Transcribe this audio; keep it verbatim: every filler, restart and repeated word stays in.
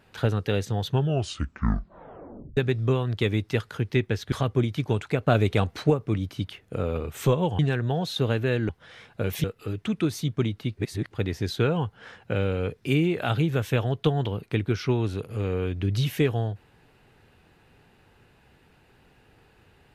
très intéressant en ce moment, c'est que Elisabeth Borne, qui avait été recrutée parce que politique, ou en tout cas pas avec un poids politique euh, fort, finalement se révèle euh, euh, tout aussi politique que ses prédécesseurs euh, et arrive à faire entendre quelque chose euh, de différent